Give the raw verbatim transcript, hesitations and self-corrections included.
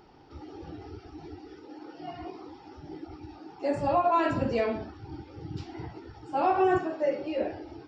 क्या सवा पाँच बजे आऊँ? सवा पाँच बजे क्यों है?